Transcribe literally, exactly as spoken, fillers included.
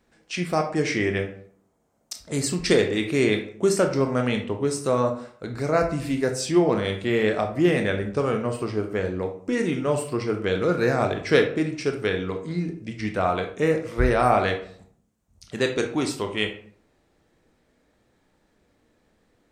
ci fa piacere. E succede che questo aggiornamento, questa gratificazione che avviene all'interno del nostro cervello, per il nostro cervello è reale, cioè per il cervello il digitale è reale. Ed è per questo che